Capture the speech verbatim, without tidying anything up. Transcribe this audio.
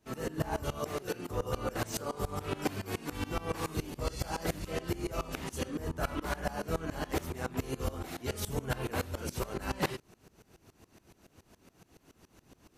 del lado del corazón. No me importa el que lío se meta, Maradona es mi amigo y es una gran persona.